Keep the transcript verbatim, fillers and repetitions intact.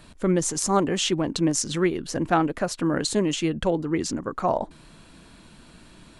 From Missus Saunders, she went to Missus Reeves and found a customer as soon as she had told the reason of her call.